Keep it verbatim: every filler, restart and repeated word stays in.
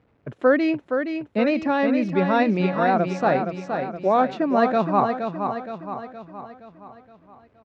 But Ferdy, Ferdy, anytime, anytime he's behind me or out of sight, watch him like a hawk.